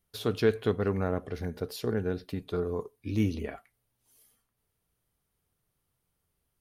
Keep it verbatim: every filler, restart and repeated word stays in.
Soggetto per una rappresentazione dal titolo "Lilia".